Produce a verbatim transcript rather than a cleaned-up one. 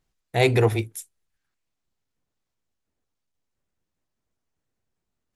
هي الجرافيت.